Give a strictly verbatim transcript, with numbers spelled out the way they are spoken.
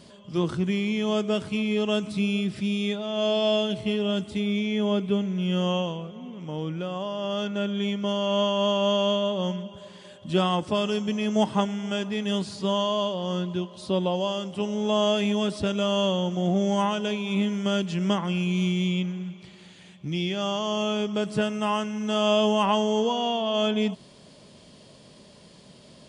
ذخري وذخيرتي في آخرتي ودنياي مولانا الإمام جعفر بن محمد الصادق صلوات الله وسلامه عليهم أجمعين نيابة عنا وعن والد